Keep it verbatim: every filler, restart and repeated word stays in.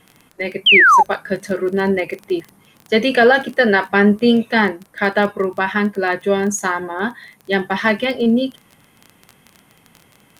negatif sebab keturunan negatif. Jadi kalau kita nak bandingkan kadar perubahan kelajuan sama, yang bahagian ini